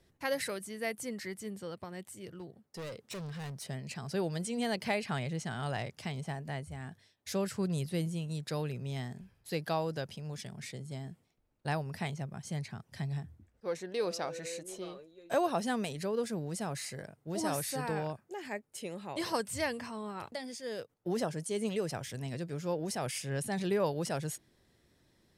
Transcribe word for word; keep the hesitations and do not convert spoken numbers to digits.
他的手机在尽职尽责的帮他记录，对，震撼全场。所以我们今天的开场也是想要来看一下大家说出你最近一周里面最高的屏幕使用时间。来，我们看一下吧，现场看看。我是六小时十七，哎，我好像每周都是五小时，五小时多，那还挺好。你好健康啊！但是是五小时接近六小时那个，就比如说五小时三十六，五小时。